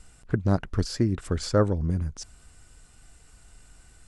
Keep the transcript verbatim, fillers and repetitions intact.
could not proceed for several minutes.